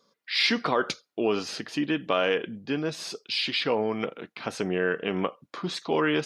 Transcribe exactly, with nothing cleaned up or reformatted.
Shughart was succeeded by Denis Shishon Casimir Im Puskorius